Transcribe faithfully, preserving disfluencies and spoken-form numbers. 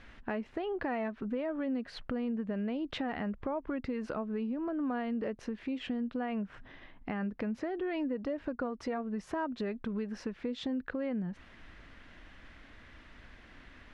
I think I have therein explained the nature and properties of the human mind at sufficient length, and considering the difficulty of the subject with sufficient clearness.